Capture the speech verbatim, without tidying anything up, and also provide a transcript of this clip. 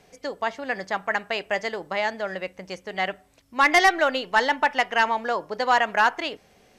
పశువులను చంపడంపై ప్రజలు భయాందోళన వ్యక్తం చేస్తున్నారు. మండలంలోని వల్లంపట్ల గ్రామంలో బుధవారం రాత్రి